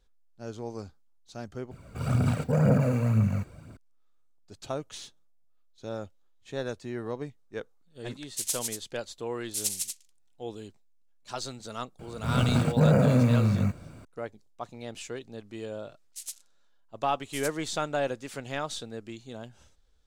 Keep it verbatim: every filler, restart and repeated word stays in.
knows all the same people. The Tokes. So shout out to you, Robbie. Yep. Yeah, he used to tell me about stories and all the cousins and uncles and aunties, all that those houses in Great Buckingham Street, and there'd be a a barbecue every Sunday at a different house, and there'd be, you know,